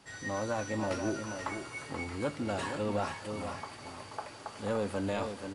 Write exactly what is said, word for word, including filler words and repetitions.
nó ra cái màu vụ rất là cơ bản. Đấy về phần neo.